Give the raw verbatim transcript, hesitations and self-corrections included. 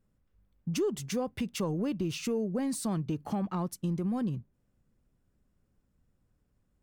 Jude draw picture wey dey show when sun dey come out in the morning.